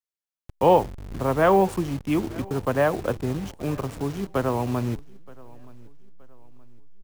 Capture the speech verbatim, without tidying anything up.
Oh, rebeu el fugitiu i prepareu a temps un refugi per a la humanitat.